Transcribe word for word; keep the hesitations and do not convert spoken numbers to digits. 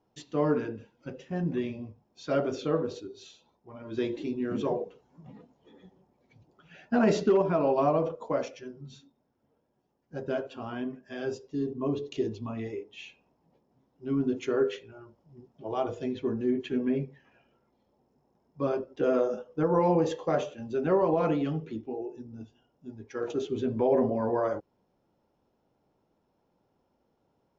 started attending Sabbath services when I was eighteen years old. And I still had a lot of questions at that time, as did most kids my age. New in the church, you know, a lot of things were new to me. But uh, there were always questions, and there were a lot of young people in the in the church. This was in Baltimore, where I